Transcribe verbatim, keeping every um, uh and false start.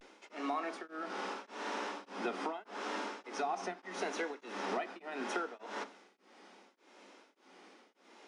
and monitor the front exhaust temperature sensor, which is right behind the turbo.